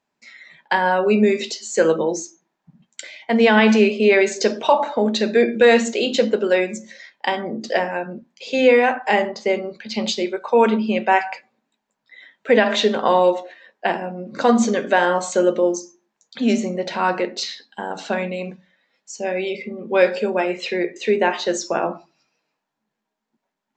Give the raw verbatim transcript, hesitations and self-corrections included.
Uh, we moved syllables. And the idea here is to pop or to burst each of the balloons and um, hear and then potentially record and hear back production of um, consonant vowel syllables using the target uh, phoneme. So you can work your way through, through that as well.